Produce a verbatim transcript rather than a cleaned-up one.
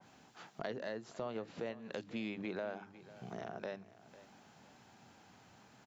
as as long your friend agree with it lah ya then